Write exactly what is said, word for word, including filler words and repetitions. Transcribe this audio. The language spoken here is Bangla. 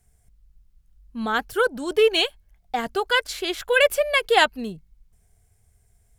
মাত্র দু'দিনে এত কাজ শেষ করেছেন নাকি আপনি!